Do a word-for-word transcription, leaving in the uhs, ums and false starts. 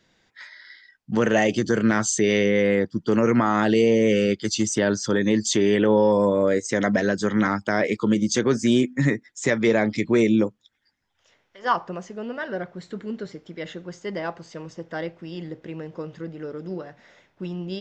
Vorrei che tornasse tutto normale, che ci sia il sole nel cielo e sia una bella giornata e come dice così si avvera anche quello. Esatto, ma secondo me allora a questo punto, se ti piace questa idea, possiamo settare qui il primo incontro di loro due. Quindi